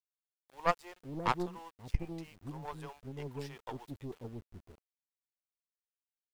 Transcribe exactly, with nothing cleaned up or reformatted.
Collagen আঠারো জিনটি chromosome একুশে অবস্থিত।